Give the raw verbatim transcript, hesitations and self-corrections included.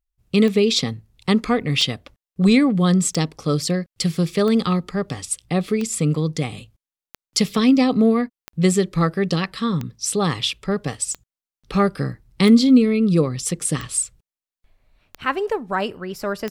innovation, and partnership, we're one step closer to fulfilling our purpose every single day. To find out more, visit parker.com slash purpose. Parker, engineering your success. Having the right resources